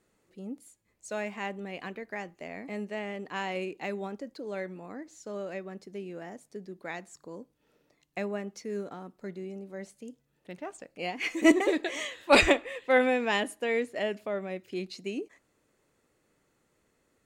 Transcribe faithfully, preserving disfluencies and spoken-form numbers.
Philippines. So I had my undergrad there, and then I, I wanted to learn more, so I went to the U S to do grad school. I went to uh, Purdue University. Fantastic. Yeah. for, for my master's and for my PhD.